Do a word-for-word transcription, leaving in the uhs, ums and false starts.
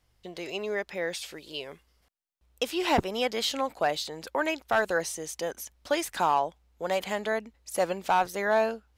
and do any repairs for you. If you have any additional questions or need further assistance, please call one eight hundred, seven five zero,